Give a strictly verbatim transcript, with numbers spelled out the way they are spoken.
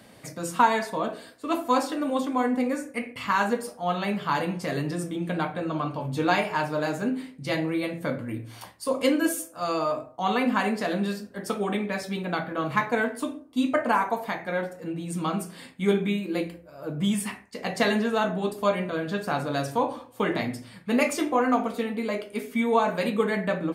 Express hires for. So the first and the most important thing is it has its online hiring challenges being conducted in the month of July as well as in January and February. So in this uh, online hiring challenges, it's a coding test being conducted on HackerEarth. So keep a track of HackerEarth in these months. You will be like uh, these ch challenges are both for internships as well as for full times. The next important opportunity, like if you are very good at development,